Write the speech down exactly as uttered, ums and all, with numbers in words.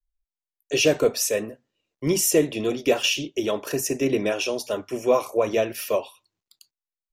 Jacobsen, ni celle d'une oligarchie ayant précédé l'émergence d'un pouvoir royal fort.